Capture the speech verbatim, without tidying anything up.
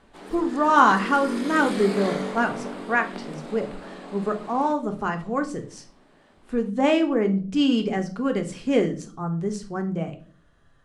Hurrah! How loudly Little Klaus cracked his whip over all the five horses, for they were indeed as good as his on this one day.